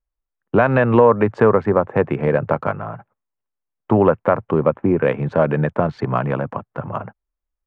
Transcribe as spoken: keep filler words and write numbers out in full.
Lännen lordit seurasivat heti heidän takanaan. Tuulet tarttuivat viireihin saaden ne tanssimaan ja lepottamaan.